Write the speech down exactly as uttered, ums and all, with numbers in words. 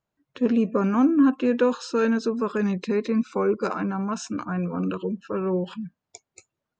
Der Libanon hat jedoch seine Souveränität infolge einer Masseneinwanderung verloren.